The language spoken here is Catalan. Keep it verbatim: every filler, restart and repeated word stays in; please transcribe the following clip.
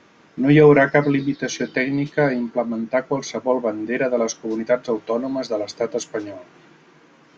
No hi haurà cap limitació tècnica a implementar qualsevol bandera de les comunitats autònomes de l'Estat espanyol.